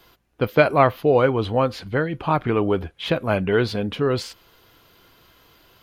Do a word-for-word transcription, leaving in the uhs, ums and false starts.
The Fetlar Foy was once very popular with Shetlanders and tourists.